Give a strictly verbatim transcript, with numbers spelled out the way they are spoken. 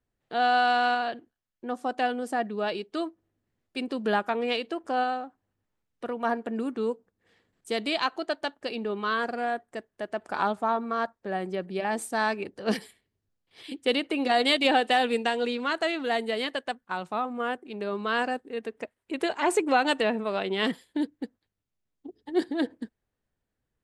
uh, Novotel Nusa Dua itu pintu belakangnya itu ke perumahan penduduk. Jadi aku tetap ke Indomaret, ke, tetap ke Alfamart, belanja biasa gitu. Jadi tinggalnya di hotel bintang lima tapi belanjanya tetap Alfamart, Indomaret itu ke- itu asik banget ya pokoknya.